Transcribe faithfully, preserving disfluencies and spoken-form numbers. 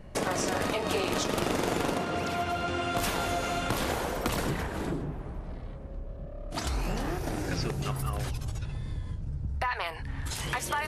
Suppressor engaged. Batman, I've spotted